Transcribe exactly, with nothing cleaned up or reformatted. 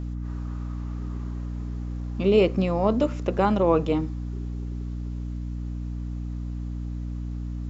летний отдых в таганроге